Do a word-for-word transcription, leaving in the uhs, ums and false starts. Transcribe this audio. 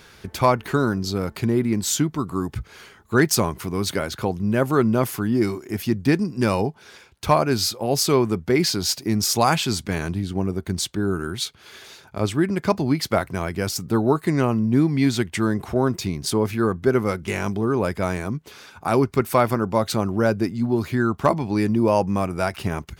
Todd Kearns, a Canadian supergroup. Great song for those guys called Never Enough for You. If you didn't know, Todd is also the bassist in Slash's band. He's one of the conspirators. I was reading a couple weeks back now, I guess, that they're working on new music during quarantine. So if you're a bit of a gambler like I am, I would put five hundred bucks on red that you will hear probably a new album out of that camp